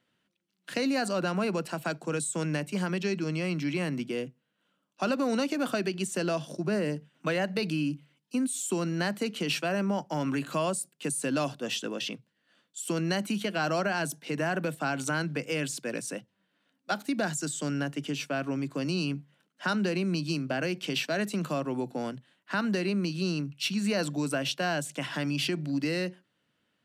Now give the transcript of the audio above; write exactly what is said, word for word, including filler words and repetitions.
خیلی از آدمای با تفکر سنتی همه جای دنیا اینجوری ان دیگه. حالا به اونا که بخوای بگی سلاح خوبه، باید بگی این سنت کشور ما آمریکاست که سلاح داشته باشیم. سنتی که قرار از پدر به فرزند به ارث برسه. وقتی بحث سنت کشور رو میکنیم، هم داریم میگیم برای کشورت این کار رو بکن، هم داریم میگیم چیزی از گذشته است که همیشه بوده